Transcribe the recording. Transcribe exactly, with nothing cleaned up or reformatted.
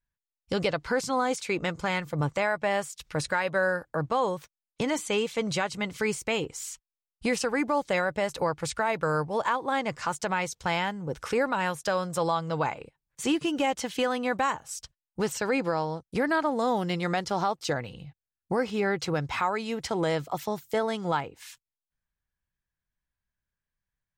You'll get a personalized treatment plan from a therapist, prescriber, or both in a safe and judgment-free space. Your Cerebral therapist or prescriber will outline a customized plan with clear milestones along the way, so you can get to feeling your best. With Cerebral, you're not alone in your mental health journey. We're here to empower you to live a fulfilling life.